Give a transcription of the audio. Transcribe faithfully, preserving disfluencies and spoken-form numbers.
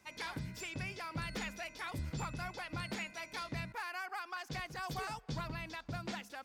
She be on my tested coast, poked her with my tested coat and pat her on my schedule. Rolling up them vegetables.